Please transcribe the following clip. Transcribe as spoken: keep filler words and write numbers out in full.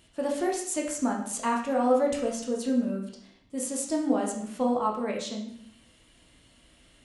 For the first six months after Oliver Twist was removed, the system was in full operation.